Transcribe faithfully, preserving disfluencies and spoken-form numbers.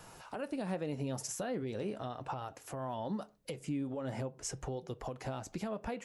I don't think I have anything else to say really, uh, apart from if you want to help support the podcast, become a patron.